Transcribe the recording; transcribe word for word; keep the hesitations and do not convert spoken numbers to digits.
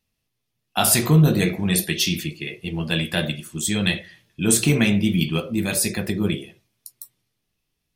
A seconda di alcune specifiche e modalità di diffusione, lo schema individua diverse categorie.